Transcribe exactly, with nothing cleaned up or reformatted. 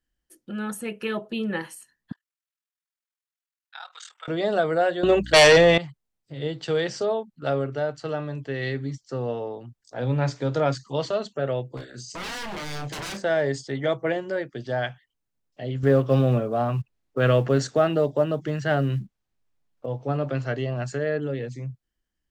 No sé qué opinas. Súper bien, la verdad, yo nunca he, he hecho eso, la verdad solamente he visto algunas que otras cosas, pero pues sí, me interesa, este, yo aprendo y pues ya ahí veo cómo me va. Pero pues cuándo, cuándo piensan o cuándo pensarían hacerlo y así.